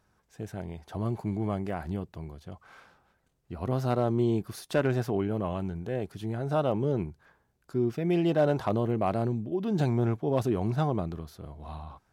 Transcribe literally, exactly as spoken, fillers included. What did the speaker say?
세상에 저만 궁금한 게 아니었던 거죠. 여러 사람이 그 숫자를 세서 올려놓았는데 그중에 한 사람은 그 패밀리라는 단어를 말하는 모든 장면을 뽑아서 영상을 만들었어요. 와,